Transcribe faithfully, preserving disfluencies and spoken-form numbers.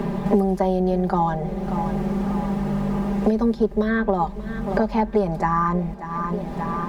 มึงใจเย็นๆก่อนไม่ต้องคิดมากหรอกก็แค่เปลี่ยนจานจานจาน